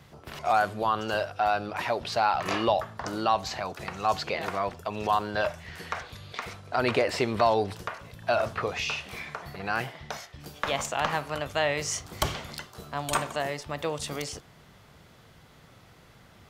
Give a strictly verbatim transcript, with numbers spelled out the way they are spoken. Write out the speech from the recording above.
I have one that um, helps out a lot, loves helping, loves getting involved, and one that only gets involved at a push, you know? Yes, I have one of those and one of those. My daughter is